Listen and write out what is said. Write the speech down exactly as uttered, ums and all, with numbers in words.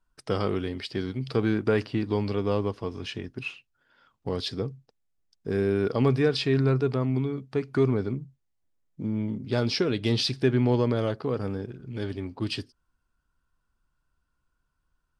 Daha öyleymiş diye duydum. Tabii belki Londra daha da fazla şeydir o açıdan. Ee, ama diğer şehirlerde ben bunu pek görmedim. Hmm, Yani şöyle gençlikte bir moda merakı var hani ne bileyim Gucci.